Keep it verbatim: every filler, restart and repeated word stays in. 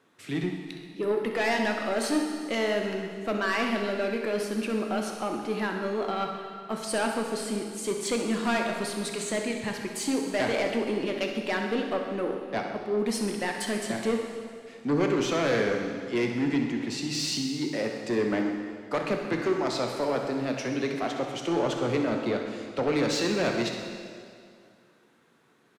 Flittig? Jo, det gør jeg nok også. Øhm, for mig handler Lucky Girl Syndrome også om det her med at, at sørge for at få se tingene højt og få måske sat i et perspektiv, hvad ja. det er, du egentlig rigtig gerne vil opnå, ja. og bruge det som et værktøj til ja. det. Nu hørte du så uh, Erik Myggen Duplessis sige, at uh, man godt kan bekymre sig for, at den her trend, det kan faktisk godt forstå, også går hen og giver dårligere selvværd, hvis